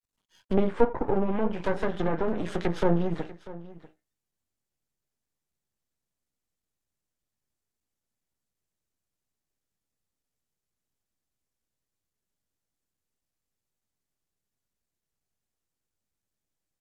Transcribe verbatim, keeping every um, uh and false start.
Mais il faut qu'au moment du passage de la donne, il faut qu'elle soit vide.